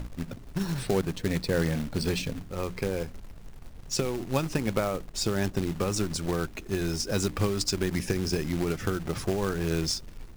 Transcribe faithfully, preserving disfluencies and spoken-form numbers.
for the Trinitarian position. Okay. So one thing about Sir Anthony Buzzard's work is, as opposed to maybe things that you would have heard before, is